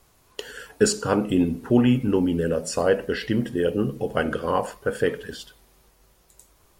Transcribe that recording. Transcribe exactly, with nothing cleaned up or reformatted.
Es kann in polynomieller Zeit bestimmt werden, ob ein Graph perfekt ist.